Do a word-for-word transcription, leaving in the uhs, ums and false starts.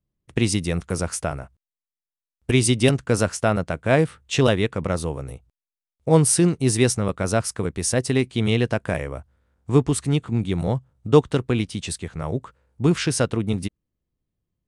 Президент Казахстана. Президент Казахстана Токаев – человек образованный. Он сын известного казахского писателя Кемеля Токаева, выпускник МГИМО, доктор политических наук, бывший сотрудник